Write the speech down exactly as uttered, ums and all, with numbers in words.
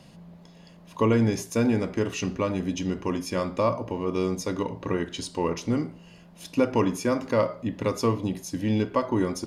W kolejnej scenie na pierwszym planie widzimy policjanta opowiadającego o projekcie społecznym. W tle policjantka i pracownik cywilny pakujący